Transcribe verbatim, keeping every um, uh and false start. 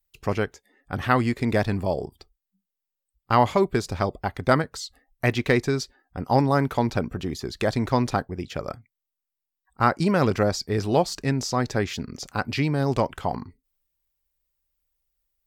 project and how you can get involved. Our hope is to help academics, educators, and online content producers get in contact with each other. Our email address is lostincitations at gmail dot com.